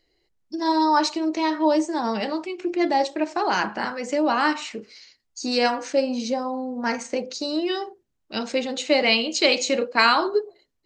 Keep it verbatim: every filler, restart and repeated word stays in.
Não, acho que não tem arroz, não. Eu não tenho propriedade para falar, tá? Mas eu acho que é um feijão mais sequinho, é um feijão diferente, aí tira o caldo.